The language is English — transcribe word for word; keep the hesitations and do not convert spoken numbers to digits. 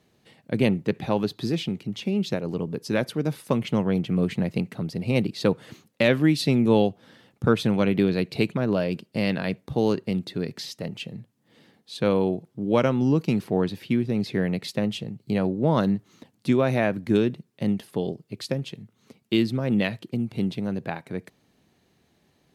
Again, the pelvis position can change that a little bit. So that's where the functional range of motion, I think, comes in handy. So every single person, what I do is I take my leg and I pull it into extension. So what I'm looking for is a few things here in extension. You know, one, do I have good and full extension? Is my neck impinging on the back of the